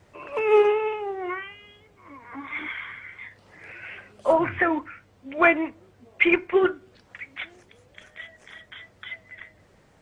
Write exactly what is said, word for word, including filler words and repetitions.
Also, when people